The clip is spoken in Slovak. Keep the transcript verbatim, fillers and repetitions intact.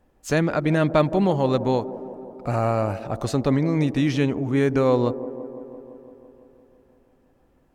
Chcem, aby nám Pán pomohol, lebo a, ako som to minulý týždeň uviedol,